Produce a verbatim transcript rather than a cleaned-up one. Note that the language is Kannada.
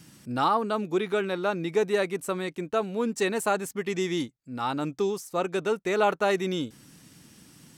ನಾವ್ ನಮ್ ಗುರಿಗಳ್ನೆಲ್ಲ ನಿಗದಿಯಾಗಿದ್ ಸಮಯಕ್ಕಿಂತ ಮುಂಚೆನೇ ಸಾಧಿಸ್ಬಿಟಿದೀವಿ! ನಾನಂತೂ ಸ್ವರ್ಗದಲ್ ತೇಲಾಡ್ತಾ ಇದೀನಿ!